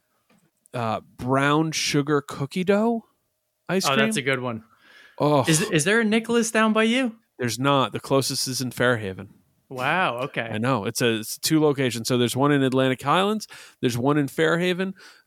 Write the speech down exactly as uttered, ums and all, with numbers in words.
uh, brown sugar cookie dough ice cream. Oh, that's a good one. Oh, is is there a Nicholas down by you? There's not. The closest is in Fairhaven. Wow. Okay. I know. It's a it's two locations. So there's one in Atlantic Highlands. There's one in Fairhaven.